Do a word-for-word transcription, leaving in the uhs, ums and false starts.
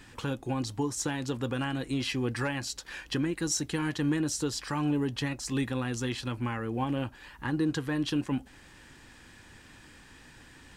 Clerk wants both sides of the banana issue addressed. Jamaica's security minister strongly rejects legalization of marijuana and intervention from